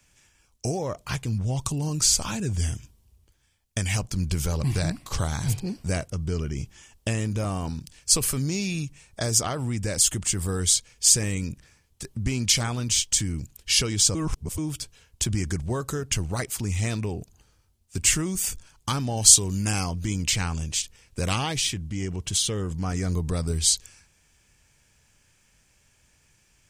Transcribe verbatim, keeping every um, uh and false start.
Or I can walk alongside of them and help them develop mm-hmm. that craft, mm-hmm. that ability. And um, so for me, as I read that scripture verse saying, being challenged to show yourself approved, to be a good worker, to rightfully handle the truth, I'm also now being challenged that I should be able to serve my younger brothers